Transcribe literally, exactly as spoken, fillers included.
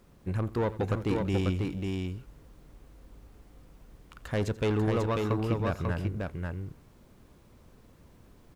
ทำตัวปกติดีใครจะไปรู้แล้วว่าเขาคิดแบบนั้น